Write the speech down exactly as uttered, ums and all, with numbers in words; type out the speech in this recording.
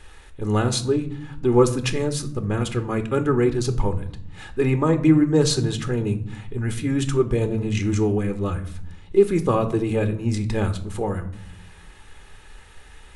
And lastly, there was the chance that the master might underrate his opponent, that he might be remiss in his training and refuse to abandon his usual way of life, if he thought that he had an easy task before him.